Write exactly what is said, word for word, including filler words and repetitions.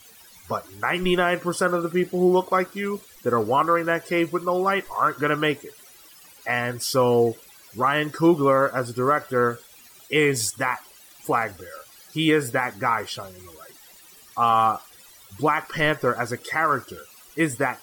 But ninety-nine percent of the people who look like you that are wandering that cave with no light aren't going to make it. And so Ryan Coogler, as a director, is that flag bearer. He is that guy shining the light. Uh, Black Panther, as a character, is that